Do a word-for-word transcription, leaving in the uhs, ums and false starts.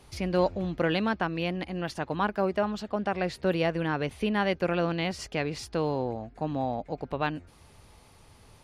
siendo un problema también en nuestra comarca. Hoy te vamos a contar la historia de una vecina de Torrelodones que ha visto cómo ocupaban